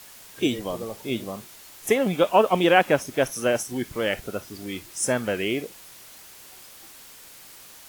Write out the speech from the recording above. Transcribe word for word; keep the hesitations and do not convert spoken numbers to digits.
Így van, így van. Célunk, amire elkezdtük ezt az, ezt az új projektet, ezt az új szenvedélyt,